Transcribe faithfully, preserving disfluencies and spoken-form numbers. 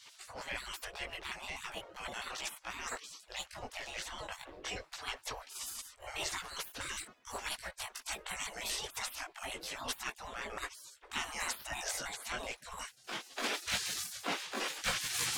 Vous verrez cette début d'année avec bonheur, j'espère, les contes et légendes du Poitou. Mais avant cela, on va écouter peut-être de la musique de ce poéture, ça tombe mal. Agnès, ce sont les cours.